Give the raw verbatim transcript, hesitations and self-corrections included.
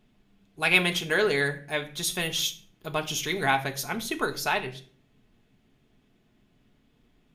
like I mentioned earlier, I've just finished a bunch of stream graphics. I'm super excited.